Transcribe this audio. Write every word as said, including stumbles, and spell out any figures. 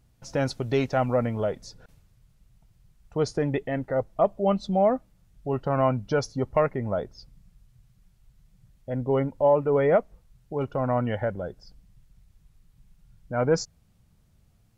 stands for daytime running lights. Twisting the end cap up once more will turn on just your parking lights. And going all the way up will turn on your headlights. Now this